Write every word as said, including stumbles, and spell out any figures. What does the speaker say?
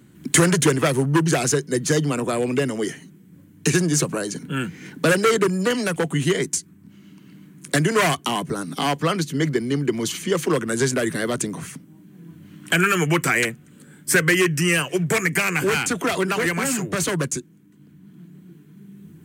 twenty twenty-five babies are said the judge man kwa won den way. Isn't this surprising? Mm. But then the name na we hear it. And you know our, our plan. Our plan is to make the name the most fearful organization that you can ever think of. And no about I say be ye dia o bon Ghana ha. What person bet